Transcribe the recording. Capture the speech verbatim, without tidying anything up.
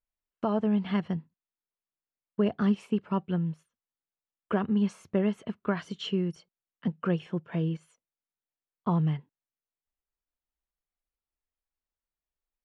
Father in heaven, where I see problems, grant me a spirit of gratitude and grateful praise. Amen.